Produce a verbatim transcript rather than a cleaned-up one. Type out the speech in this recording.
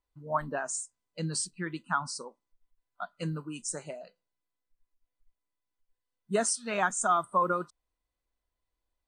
warned us in the Security Council uh, in the weeks ahead. Yesterday, I saw a photo